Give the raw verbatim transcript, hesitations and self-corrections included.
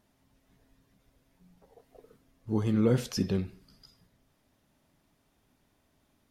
Wohin läuft sie denn?